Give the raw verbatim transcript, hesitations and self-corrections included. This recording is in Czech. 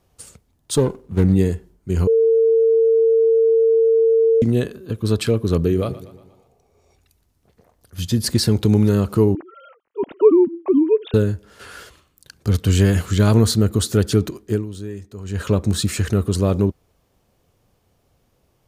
co ve mně mi ho mě jako začal jako zabývat. Vždycky jsem k tomu měl nějakou protože už dávno jsem jako ztratil tu iluzi toho, že chlap musí všechno jako zvládnout